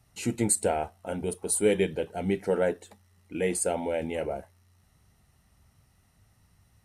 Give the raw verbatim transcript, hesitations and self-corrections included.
shooting star and was persuaded that a meteorite lay somewhere nearby.